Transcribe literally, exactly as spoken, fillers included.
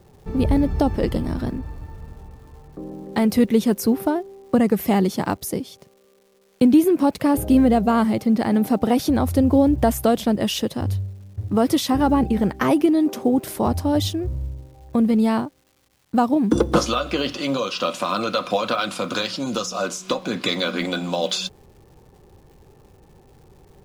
wie eine Doppelgängerin. Ein tödlicher Zufall oder gefährliche Absicht? In diesem Podcast gehen wir der Wahrheit hinter einem Verbrechen auf den Grund, das Deutschland erschüttert. Wollte Shahraban ihren eigenen Tod vortäuschen? Und wenn ja, warum? Das Landgericht Ingolstadt verhandelt ab heute ein Verbrechen, das als Doppelgängerinnenmord